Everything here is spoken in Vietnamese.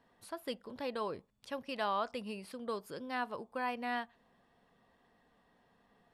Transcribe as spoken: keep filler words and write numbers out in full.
soát dịch cũng thay đổi. Trong khi đó, tình hình xung đột giữa Nga và Ukraine